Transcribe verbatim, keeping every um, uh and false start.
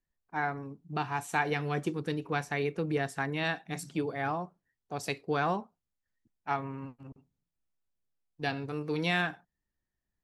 um, bahasa yang wajib untuk dikuasai itu biasanya S Q L atau S Q L, um, dan tentunya